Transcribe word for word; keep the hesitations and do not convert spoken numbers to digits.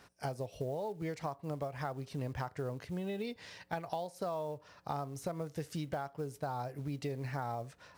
as a whole. We are talking about how we can impact our own community. And also, um, some of the feedback was that we didn't have